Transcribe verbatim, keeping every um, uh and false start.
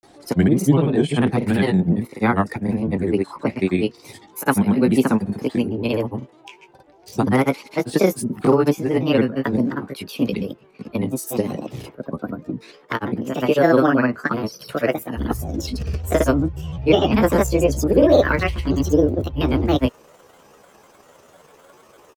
Maybe it's one of those kind of type and they are coming in really quickly. Someone would be something completely new. But let's just go to the near of an opportunity instead. Um, because I feel a little more inclined towards that message. So, your ancestors really are trying to do and make